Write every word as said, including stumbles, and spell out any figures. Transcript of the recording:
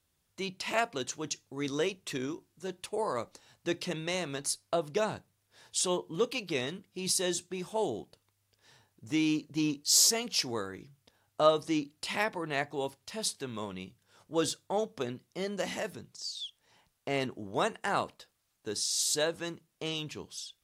the tablets which relate to the Torah, the commandments of God. So look again, he says, behold, the, the sanctuary of the tabernacle of testimony was open in the heavens, and went out the seven angels